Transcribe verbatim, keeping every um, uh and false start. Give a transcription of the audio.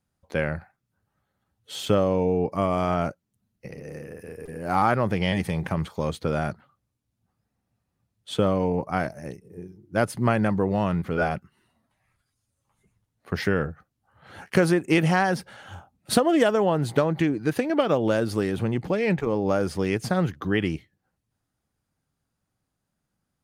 there. So uh, I don't think anything comes close to that. So I, I that's my number one for that, for sure. Because it, it has, some of the other ones don't do, the thing about a Leslie is when you play into a Leslie, it sounds gritty.